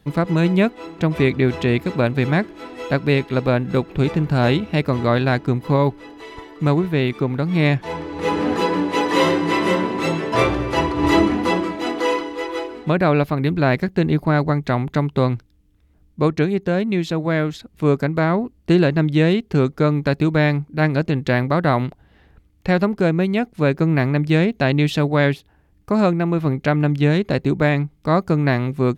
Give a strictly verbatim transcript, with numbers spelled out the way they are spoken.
Phương pháp mới nhất trong việc điều trị các bệnh về mắt, đặc biệt là bệnh đục thủy tinh thể hay còn gọi là cườm khô. Mời quý vị cùng đón nghe. Mở đầu là phần điểm lại các tin y khoa quan trọng trong tuần. Bộ trưởng Y tế New South Wales vừa cảnh báo tỷ lệ nam giới thừa cân tại tiểu bang đang ở tình trạng báo động. Theo thống kê mới nhất về cân nặng nam giới tại New South Wales, có hơn năm mươi phần trăm nam giới tại tiểu bang có cân nặng vượt